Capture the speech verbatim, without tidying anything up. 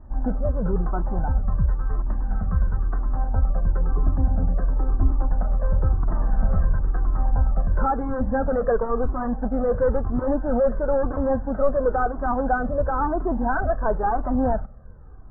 कितने की दूरी पर क्यों ना। खादी योजना को लेकर कांग्रेस और एनसीपी में क्रेडिट लेने की होड़ शुरू हो गई है। सूत्रों के मुताबिक राहुल गांधी ने कहा है कि ध्यान रखा जाए कहीं